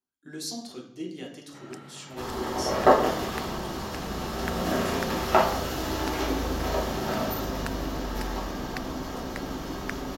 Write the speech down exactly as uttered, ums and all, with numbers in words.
Le centre Delia Tétrouleau sur la